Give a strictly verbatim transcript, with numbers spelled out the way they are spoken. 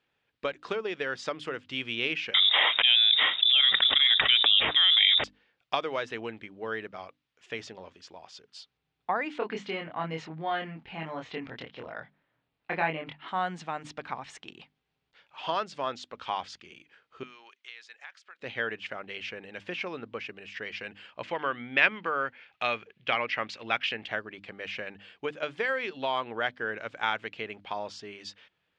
But clearly there is some sort of deviation. Otherwise, they wouldn't be worried about facing all of these lawsuits. Ari focused in on this one panelist in particular, a guy named Hans von Spakovsky. Hans von Spakovsky, who is an expert at the Heritage Foundation, an official in the Bush administration, a former member of Donald Trump's Election Integrity Commission, with a very long record of advocating policies